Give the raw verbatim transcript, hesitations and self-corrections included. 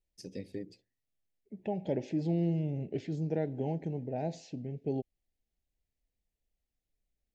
Você tem feito? Então, cara, eu fiz um, eu fiz um dragão aqui no braço, subindo pelo